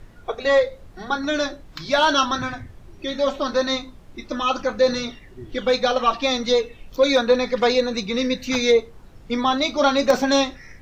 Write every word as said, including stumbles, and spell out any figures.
अगले मनन या ना मनन, कई दोस्त होंदे ने इतमाद करते ने कि भाई गल वाकई इंजे, कोई होंदे ने कि भाई इन्हां दी गिणी मिथी हुई है। ईमानी कुरानी दसने